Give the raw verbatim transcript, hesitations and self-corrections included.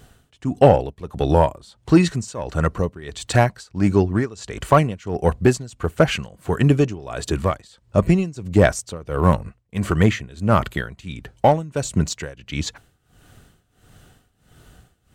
to all applicable laws. Please consult an appropriate tax, legal, real estate, financial, or business professional for individualized advice. Opinions of guests are their own. Information is not guaranteed. All investment strategies